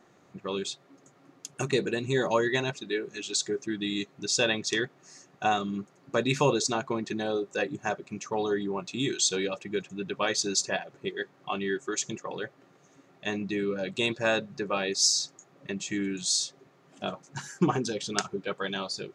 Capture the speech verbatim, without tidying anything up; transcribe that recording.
controllers. Okay, but in here, all you're going to have to do is just go through the, the settings here. Um, by default, it's not going to know that you have a controller you want to use, so you'll have to go to the Devices tab here on your first controller and do uh, Gamepad, Device, and choose... Oh, mine's actually not hooked up right now, so